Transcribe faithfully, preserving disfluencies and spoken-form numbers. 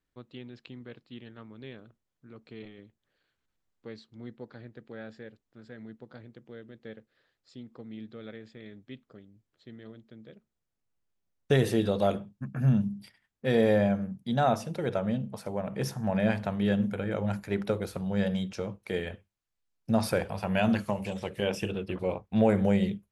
No tienes que invertir en la moneda, lo que pues muy poca gente puede hacer. No sé, muy poca gente puede meter cinco mil dólares en Bitcoin, ¿sí me hago entender? Sí, sí, total. Eh, y nada, siento que también, o sea, bueno, esas monedas están bien, pero hay algunas cripto que son muy de nicho, que no sé, o sea, me dan desconfianza, que decirte, tipo, muy, muy